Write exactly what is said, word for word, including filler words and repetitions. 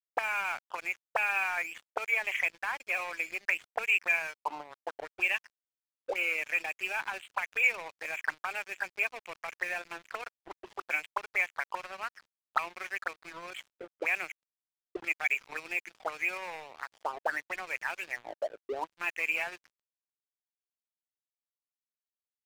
esta, con esta historia legendaria o leyenda histórica, como se prefiera, eh, relativa al saqueo de las campanas de Santiago por parte de Almanzor y su transporte hasta Córdoba a hombros de cautivos cristianos. Me pareció un episodio absolutamente novelable, me pareció un material